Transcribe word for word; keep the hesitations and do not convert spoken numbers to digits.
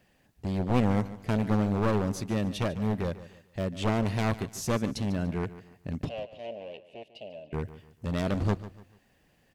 The winner, kind of going away once again, Chattanooga, had John Houck at seventeen under and Paul Conner at fifteen under. Then Adam Hook